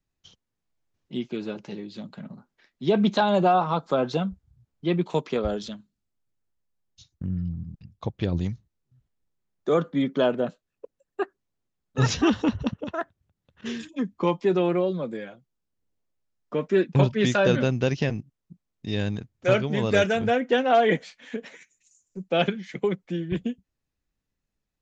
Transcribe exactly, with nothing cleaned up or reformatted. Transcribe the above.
İlk özel televizyon kanalı. Ya bir tane daha hak vereceğim ya bir kopya vereceğim. Hmm, kopya alayım. Dört büyüklerden. Kopya doğru olmadı ya. Kopya, Dört kopyayı saymıyorum. büyüklerden derken yani Dört takım olarak büyüklerden mı? derken hayır. Star Show T V